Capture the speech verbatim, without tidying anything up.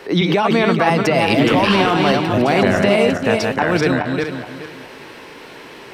You got me on a bad day. If you called me on like Wednesday, I would have been...